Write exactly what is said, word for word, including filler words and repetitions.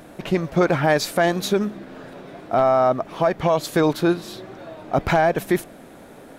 Input has phantom, um, high pass filters, a pad, a fifty